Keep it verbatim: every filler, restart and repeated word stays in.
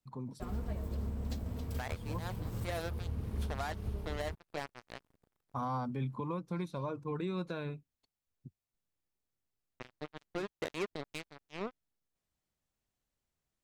अगर सवाल हो जाए तो क्या होता है? हाँ बिल्कुल, और थोड़ी सवाल थोड़ी होता है। बिल्कुल, चलिए पूछिए पूछिए।